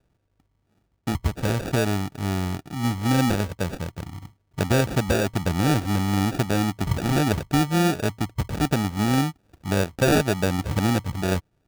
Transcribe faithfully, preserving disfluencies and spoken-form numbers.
ותוצאה של מבנה מערכת העצבים. בדרך הבאה הקדמה הזמניים שבהם מתוכנן להכתיב את התפתחות המבנים בהרתעה ובמבחנים התחבורתיים.